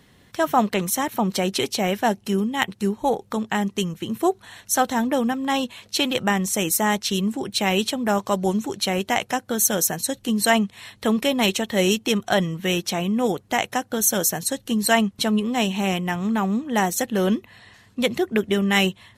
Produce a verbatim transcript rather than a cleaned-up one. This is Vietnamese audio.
Theo Phòng Cảnh sát Phòng cháy chữa cháy và Cứu nạn Cứu hộ Công an tỉnh Vĩnh Phúc, sáu tháng đầu năm nay, trên địa bàn xảy ra chín vụ cháy, trong đó có bốn vụ cháy tại các cơ sở sản xuất kinh doanh. Thống kê này cho thấy tiềm ẩn về cháy nổ tại các cơ sở sản xuất kinh doanh trong những ngày hè nắng nóng là rất lớn. Nhận thức được điều này,